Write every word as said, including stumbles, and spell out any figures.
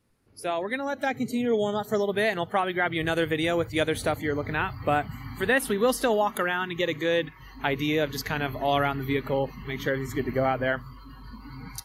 So we're going to let that continue to warm up for a little bit, and we'll probably grab you another video with the other stuff you're looking at. But for this, we will still walk around and get a good idea of just kind of all around the vehicle, make sure everything's good to go out there.